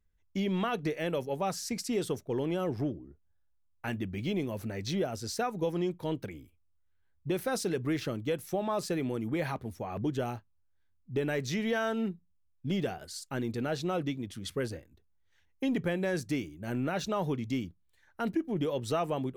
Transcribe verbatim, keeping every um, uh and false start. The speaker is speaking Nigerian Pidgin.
It marked the end of over sixty years of colonial rule and the beginning of Nigeria as a self-governing country. The first celebration get formal ceremony wey happen for Abuja. The Nigerian leaders and international dignitaries present. Independence Day na national holiday and people dey observe am with